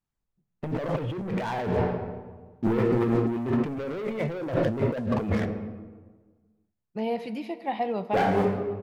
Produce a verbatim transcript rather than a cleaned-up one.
انت روح الجيم كعاده، والاستمراريه هي اللي هتخليك تعمل كل حاجه. ما هي في دي فكرة حلوة فعلا. يعني